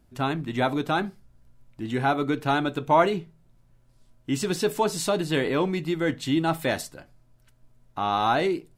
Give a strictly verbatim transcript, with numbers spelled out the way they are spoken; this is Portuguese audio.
Time? Did you have a good time? Did you have a good time at the party? E se você fosse só dizer, eu me diverti na festa? I